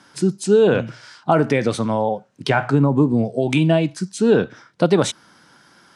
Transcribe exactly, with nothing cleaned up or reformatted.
つつ、うん、ある程度その逆の部分を補いつつ、例えば